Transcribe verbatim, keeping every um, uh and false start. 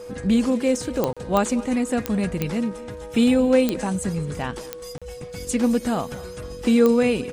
미국의 수도 워싱턴에서 보내드리는 브이오에이 방송입니다. 지금부터 브이오에이